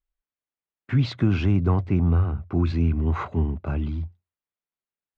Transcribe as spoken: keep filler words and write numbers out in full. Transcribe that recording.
Puisque j'ai dans tes mains posé mon front pâli,